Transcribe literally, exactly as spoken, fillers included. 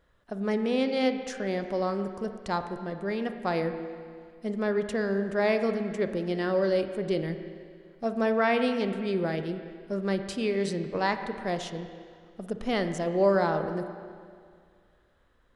of my man-ed tramp along the cliff top with my brain afire, and my return draggled and dripping an hour late for dinner, of my writing and rewriting, of my tears and black depression, of the pens I wore out and the